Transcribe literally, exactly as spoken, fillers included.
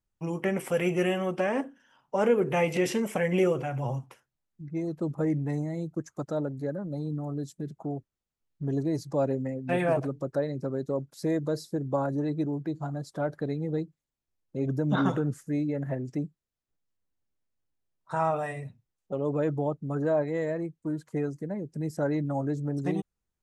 Gluten free grain होता है और डाइजेशन फ्रेंडली होता है बहुत। ये तो भाई नया ही कुछ पता लग गया ना, नई नॉलेज मेरे को मिल गई इस बारे में। ये सही तो बात मतलब पता ही नहीं था भाई। तो अब से बस फिर बाजरे की रोटी खाना स्टार्ट करेंगे भाई, एकदम है। Gluten free and healthy. हाँ भाई। चलो भाई, बहुत मजा आ गया यार ये क्विज खेल के ना, इतनी सारी नॉलेज मिल गई।